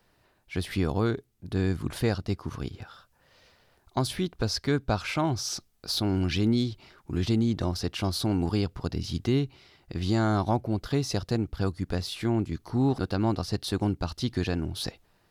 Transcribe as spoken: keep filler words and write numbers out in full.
Je suis heureux de vous le faire découvrir. Ensuite, parce que par chance, son génie, ou le génie dans cette chanson « Mourir pour des idées », vient rencontrer certaines préoccupations du cours, notamment dans cette seconde partie que j'annonçais.